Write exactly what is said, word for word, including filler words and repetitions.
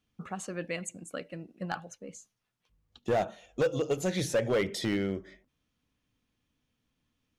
impressive advancements like in, in that whole space. Yeah, Let, let's actually segue to